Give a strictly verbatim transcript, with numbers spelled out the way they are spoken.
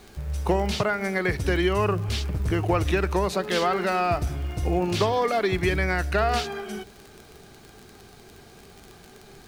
Compran en el exterior que cualquier cosa que valga un dólar y vienen acá